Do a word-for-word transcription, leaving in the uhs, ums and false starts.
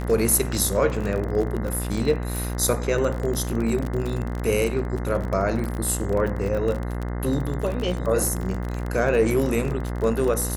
por esse episódio, né, o roubo da filha, só que ela construiu um império com o trabalho e com o suor dela, tudo Foi mesmo. sozinha. Cara, eu lembro que quando eu assisti